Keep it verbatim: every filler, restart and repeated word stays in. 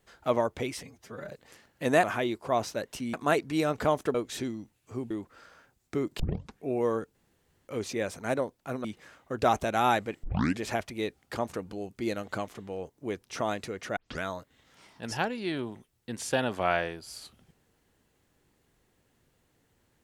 of our pacing thread. And that's how you cross that T. It might be uncomfortable folks who, who do boot camp or O C S. And I don't, I don't know, or dot that I, but you just have to get comfortable being uncomfortable with trying to attract talent. And how do you incentivize